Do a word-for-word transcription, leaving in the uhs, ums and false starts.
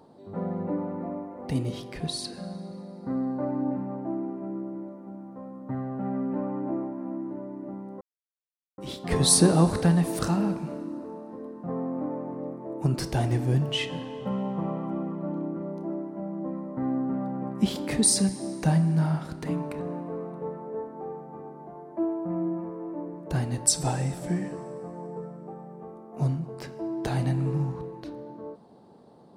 den ich küsse. Ich küsse auch deine Fragen und deine Wünsche. Ich küsse dein Nachdenken, deine Zweifel und deinen Mut.